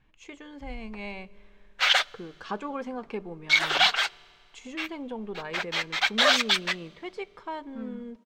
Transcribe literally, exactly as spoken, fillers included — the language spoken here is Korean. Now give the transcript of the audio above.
취준생의 그 가족을 생각해 보면 취준생 정도 나이 되면 부모님이 퇴직한 음.